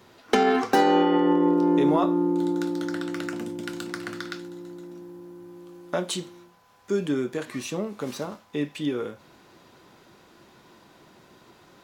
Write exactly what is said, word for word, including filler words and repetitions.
Et moi, un petit peu de percussion comme ça, et puis euh,